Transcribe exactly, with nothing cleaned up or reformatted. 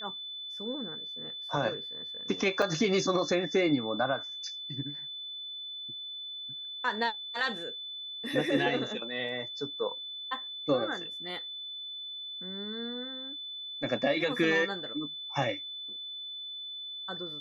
あ、そうなんですね。すごいですね、それね。で、結果的にその先生にもならず。あ、ならず。なってないんですよね。ちょっと。あ、そうなんですね。うーん。なんか大学、はい。あ、どうぞ。